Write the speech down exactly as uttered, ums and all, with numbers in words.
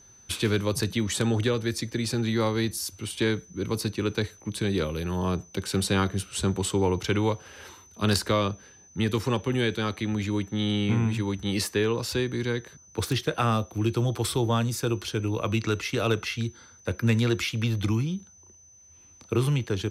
Prostě ve dvaceti už jsem mohl dělat věci, které jsem dříve víc prostě ve dvaceti letech kluci nedělali, no a tak jsem se nějakým způsobem posouval dopředu a, a dneska mě to furt naplňuje, je to nějaký můj životní, hmm. životní styl asi, bych řekl. Poslyšte, a kvůli tomu posouvání se dopředu a být lepší a lepší, tak není lepší být druhý? Rozumíte, že